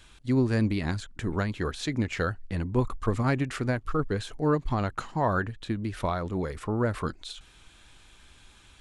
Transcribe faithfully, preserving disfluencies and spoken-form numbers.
You will then be asked to write your signature in a book provided for that purpose or upon a card to be filed away for reference.